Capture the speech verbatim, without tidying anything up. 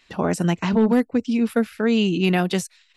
mentors and like, I will work with you for free, you know, just